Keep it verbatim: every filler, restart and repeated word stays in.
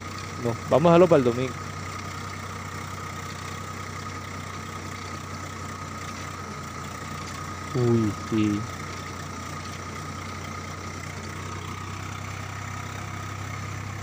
No, vamos a dejarlo para el domingo. Uy, sí.